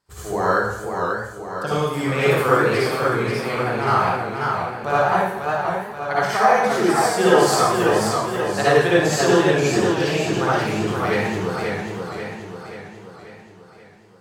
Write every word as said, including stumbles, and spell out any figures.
For, for, for. Some of you may have heard this, heard this, may have not, not. But I've, I've, I've tried to instill something that has been instilled in me to change my view.